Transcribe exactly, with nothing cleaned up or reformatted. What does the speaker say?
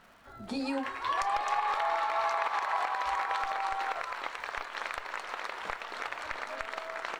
Guillaume.